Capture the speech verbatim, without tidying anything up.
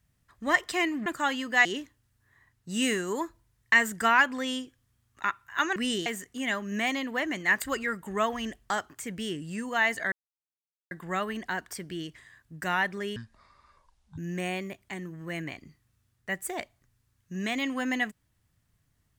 What can I call you guys? You, as godly, uh, I'm gonna we, as, you know, men and women. That's what you're growing up to be. You guys are growing up to be godly men and women. That's it. Men and women of